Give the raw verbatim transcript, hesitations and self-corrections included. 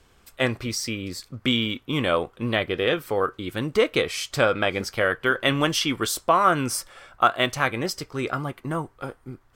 N P Cs be, you know, negative or even dickish to Megan's character. And when she responds uh, antagonistically, I'm like, no, uh,